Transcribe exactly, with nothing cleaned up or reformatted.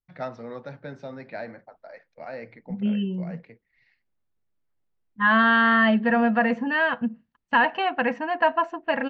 descansa, uno está pensando en que, ay, me falta esto, ay, hay que comprar esto, ay, Sí. que... Ay, pero me parece una, ¿sabes qué? Me parece una etapa súper